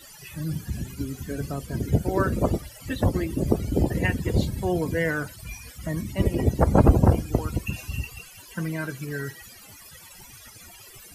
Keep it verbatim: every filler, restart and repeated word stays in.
We read about that before. Physically, the head gets full of air, and any, any warp coming out of here